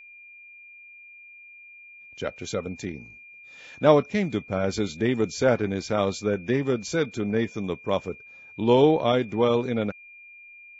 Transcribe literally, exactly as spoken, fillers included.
Chapter seventeen. Now it came to pass, as David sat in his house, that David said to Nathan the prophet, Lo, I dwell in an